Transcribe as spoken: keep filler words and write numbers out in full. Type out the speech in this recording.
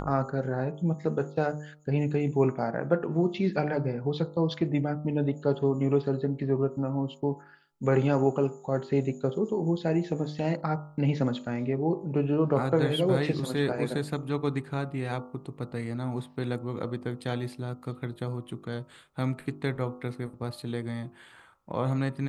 हाँ कर रहा है, तो मतलब बच्चा कहीं ना कहीं बोल पा रहा है, बट वो चीज़ अलग है। हो सकता है उसके दिमाग में ना दिक्कत हो, न्यूरोसर्जन की जरूरत ना हो उसको, बढ़िया वोकल कॉर्ड से ही दिक्कत हो, तो वो सारी समस्याएं आप नहीं समझ पाएंगे, वो जो जो डॉक्टर आदर्श रहेगा वो भाई, अच्छे से समझ उसे उसे पाएगा। सब जगह दिखा दिया है, आपको तो पता ही है ना, उस पे लगभग अभी तक चालीस लाख का खर्चा हो चुका है। हम कितने डॉक्टर्स के पास चले गए हैं, और हमने इतने